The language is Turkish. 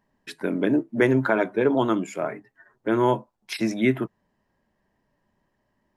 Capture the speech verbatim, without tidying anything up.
benim benim karakterim ona müsait. Ben o çizgiyi tut